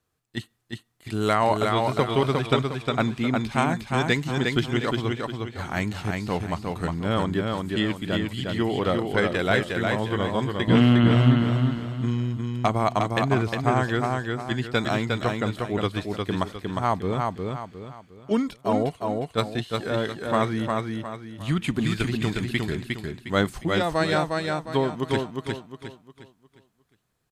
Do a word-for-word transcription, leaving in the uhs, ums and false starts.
Ich, ich glaube, also es ist auch so, dass ich dann, dass ich dann an dem an Tag, Tag ne, denke ich mir zwischendurch auch so, auch so, ja, eigentlich hätte ich es auch machen können, ne? Und jetzt und fehlt wieder ein Video oder fällt der Livestream aus oder sonstiges. Aber am Ende des Tages bin ich dann eigentlich doch ganz froh, dass ich das gemacht habe. Und auch, dass sich quasi YouTube in diese Richtung entwickelt. Weil früher war ja so wirklich, wirklich, wirklich